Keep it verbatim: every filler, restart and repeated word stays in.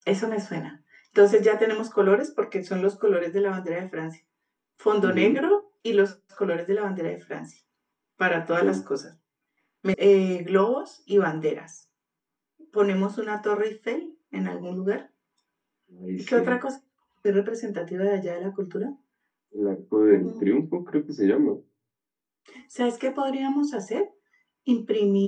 Eso me suena. Entonces ya tenemos colores porque son los colores de la bandera de Francia. Fondo uh-huh. negro y los colores de la bandera de Francia. Para todas uh-huh. las cosas. Eh, globos y banderas. Ponemos una torre Eiffel en algún lugar. Ahí ¿Qué sí. otra cosa es representativa de allá de la cultura? El Arco del uh-huh. Triunfo creo que se llama. ¿Sabes qué podríamos hacer? Imprimir